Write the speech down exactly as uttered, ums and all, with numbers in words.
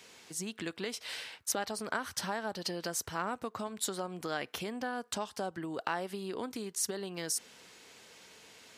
Sie glücklich. zweitausendacht heiratete das Paar, bekommt zusammen drei Kinder, Tochter Blue Ivy und die Zwillinge